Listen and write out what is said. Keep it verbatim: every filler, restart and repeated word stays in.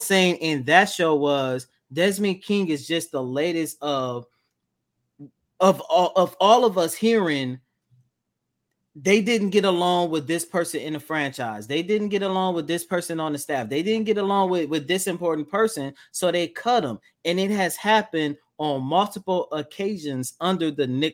saying in that show was Desmond King is just the latest of of all of all of us hearing they didn't get along with this person in the franchise. They didn't get along with this person on the staff. They didn't get along with, with this important person, so they cut him. And it has happened on multiple occasions under the Nick